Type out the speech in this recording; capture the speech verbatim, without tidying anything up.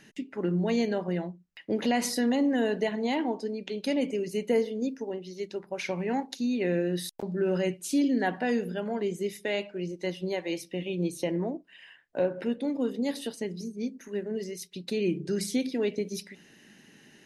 pour le Moyen-Orient. Donc la semaine dernière, Anthony Blinken était aux États-Unis pour une visite au Proche-Orient qui, euh, semblerait-il, n'a pas eu vraiment les effets que les États-Unis avaient espérés initialement. Euh, peut-on revenir sur cette visite ? Pouvez-vous nous expliquer les dossiers qui ont été discutés ?